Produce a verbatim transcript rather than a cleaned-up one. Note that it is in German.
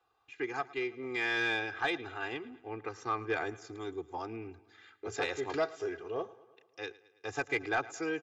Spiel gehabt gegen äh, Heidenheim und das haben wir eins zu null gewonnen. Das hat ja geglatzelt, oder? Äh, es hat geglatzelt.